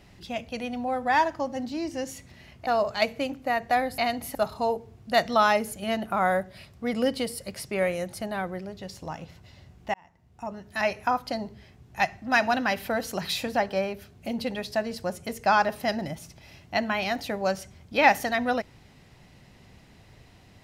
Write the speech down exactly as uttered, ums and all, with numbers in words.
Can't get any more radical than Jesus. So I think that there's and the hope that lies in our religious experience, in our religious life. That um, I often, I, my one of my first lectures I gave in gender studies was, "Is God a feminist?" And my answer was yes, and I'm really